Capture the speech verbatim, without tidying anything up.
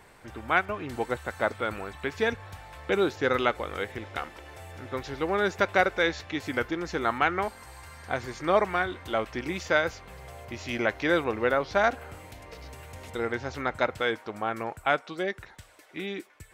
en tu mano, invoca esta carta de modo especial, pero destiérrala cuando deje el campo. Entonces lo bueno de esta carta es que si la tienes en la mano, haces normal, la utilizas, y si la quieres volver a usar, regresas una carta de tu mano a tu deck y